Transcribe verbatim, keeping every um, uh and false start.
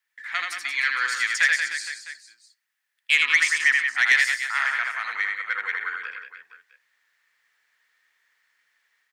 come to the University of Texas in recent memory. I guess I gotta find a way, a better way to word that.